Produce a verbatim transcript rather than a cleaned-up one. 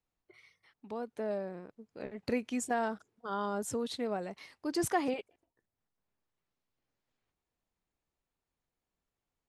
बहुत ट्रिकी सा। हाँ, सोचने वाला है। कुछ उसका हे,